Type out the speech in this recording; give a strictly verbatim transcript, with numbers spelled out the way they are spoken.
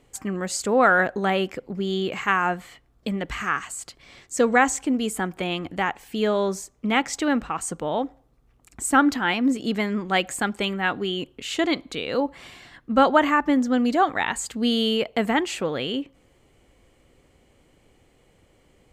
and restore like we have in the past. So rest can be something that feels next to impossible, sometimes even like something that we shouldn't do. But what happens when we don't rest? We eventually